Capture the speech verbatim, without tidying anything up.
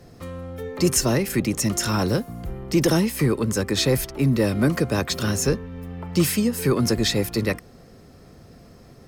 Die zwei für die Zentrale, die drei für unser Geschäft in der Mönckebergstraße, die vier für unser Geschäft in der